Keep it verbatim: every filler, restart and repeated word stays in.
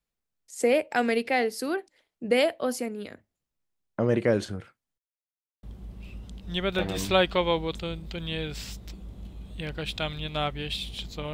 C, América del Sur. D, Oceanía. América del Sur. Nie będę dislajkował, bo to, to nie jest jakaś tam nienawieść czy coś.